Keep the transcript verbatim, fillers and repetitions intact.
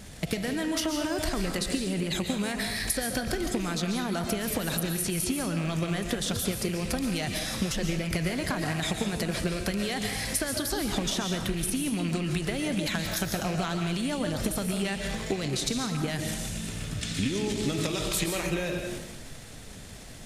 أكد أن المشاورات حول تشكيل هذه الحكومة ستنطلق مع جميع الأطياف والأحزاب السياسية والمنظمات والشخصيات الوطنية، مشددا كذلك على أن حكومة الوحدة الوطنية ستصالح الشعب التونسي منذ البداية بحقيقة الأوضاع المالية والاقتصادية والاجتماعية. اليوم انطلقت في مرحلة